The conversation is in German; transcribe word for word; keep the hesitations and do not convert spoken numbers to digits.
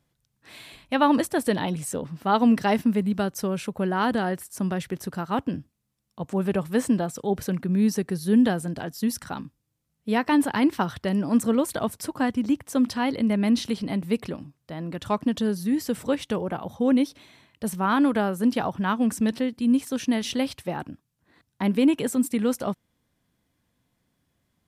Ja, warum ist das denn eigentlich so? Warum greifen wir lieber zur Schokolade als zum Beispiel zu Karotten? Obwohl wir doch wissen, dass Obst und Gemüse gesünder sind als Süßkram. Ja, ganz einfach, denn unsere Lust auf Zucker, die liegt zum Teil in der menschlichen Entwicklung. Denn getrocknete, süße Früchte oder auch Honig, das waren oder sind ja auch Nahrungsmittel, die nicht so schnell schlecht werden. Ein wenig ist uns die Lust auf